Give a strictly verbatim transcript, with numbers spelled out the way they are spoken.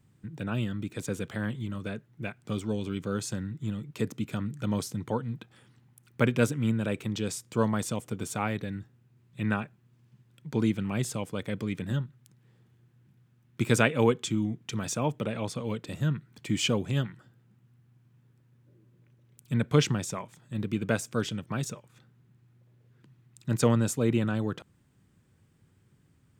than I am, because as a parent, you know, that, that those roles reverse and, you know, kids become the most important. But it doesn't mean that I can just throw myself to the side and, and not believe in myself like I believe in him. Because I owe it to, to myself, but I also owe it to him, to show him. And to push myself and to be the best version of myself. And so when this lady and I were talking,